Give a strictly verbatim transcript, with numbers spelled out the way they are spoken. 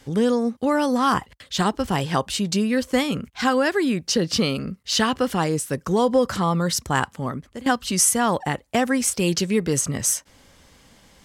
Little or a lot, Shopify helps you do your thing, however you cha-ching. Shopify is the global commerce platform that helps you sell at every stage of your business.